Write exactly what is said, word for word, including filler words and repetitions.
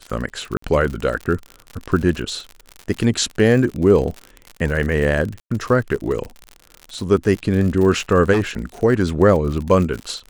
stomachs," replied the doctor, "are prodigious. They can expand at will, and I may add, contract at will, so that they can endure starvation quite as well as abundance.